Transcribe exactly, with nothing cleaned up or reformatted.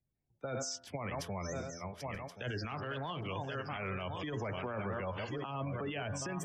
That's twenty twenty. That's you know, twenty. That is not very long ago. I don't know. Feels like forever ago. Um, but yeah, since